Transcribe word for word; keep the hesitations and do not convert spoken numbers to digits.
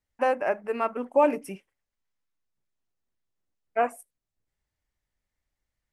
عدد قد ما بالكواليتي. بس